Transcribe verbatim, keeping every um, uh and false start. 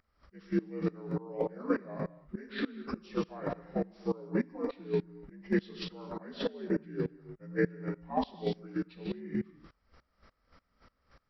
If you live in a rural area, make sure you can survive at home for a week or two in case a storm isolated you and made it impossible for you to leave.